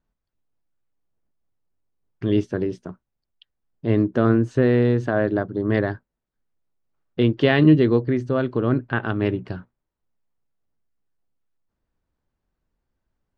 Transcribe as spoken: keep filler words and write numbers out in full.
Listo, listo. Entonces, a ver, la primera. ¿En qué año llegó Cristóbal Colón a América?